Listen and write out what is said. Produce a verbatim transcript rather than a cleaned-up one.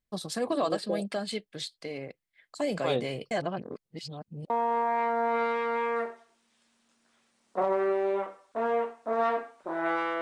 そうそう、それこそ私もインターンシップして、海外はい。で、あの、でしたね。